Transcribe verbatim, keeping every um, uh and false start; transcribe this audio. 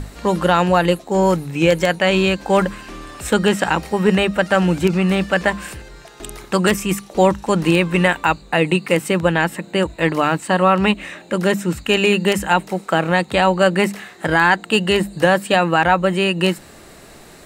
Programme वाले को दिया जाता है ये कोड। सो गैस आपको भी नहीं पता, मुझे भी नहीं पता। तो गैस इस कोड को दिए बिना आप आईडी कैसे बना सकते हो एडवांस सर्वर में। तो गैस उसके लिए गैस आपको करना क्या होगा, गैस रात के गैस दस या बारह बजे गैस